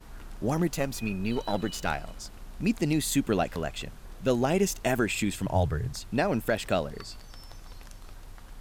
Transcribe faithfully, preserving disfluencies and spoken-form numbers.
Warmer temps mean new Allbirds styles. Meet the new Superlight collection, the lightest ever shoes from Allbirds, now in fresh colors.